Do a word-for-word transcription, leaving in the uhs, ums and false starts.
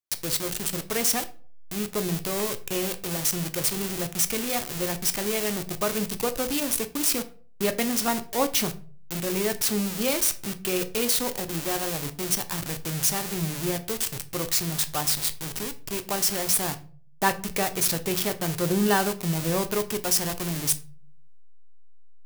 expresó su sorpresa y comentó que las indicaciones de la fiscalía de la fiscalía eran ocupar veinticuatro días de juicio y apenas van ocho. En realidad son diez y que eso obligaba a la defensa a repensar de inmediato sus próximos pasos. ¿Qué? ¿Cuál será esta táctica, estrategia tanto de un lado como de otro? ¿Qué pasará con el